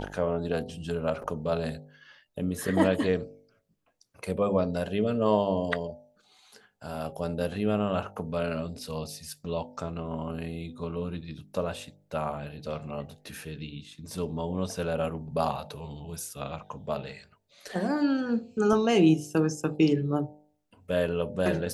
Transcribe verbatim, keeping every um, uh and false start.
cercavano di raggiungere l'arcobaleno. E mi sembra che, che poi quando arrivano uh, quando arrivano all'arcobaleno, non so, si sbloccano i colori di tutta la città e ritornano tutti felici. Insomma, uno se l'era rubato questo arcobaleno. Ah, non ho mai visto questo film. Bello, bello.